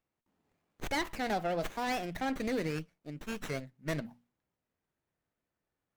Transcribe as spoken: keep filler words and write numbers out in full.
Staff turnover was high and continuity in teaching minimal.